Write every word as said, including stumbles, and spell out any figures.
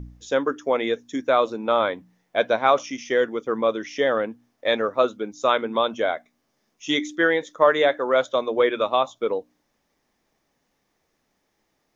December twentieth, two thousand nine, at the house she shared with her mother Sharon and her husband Simon Monjack. She experienced cardiac arrest on the way to the hospital.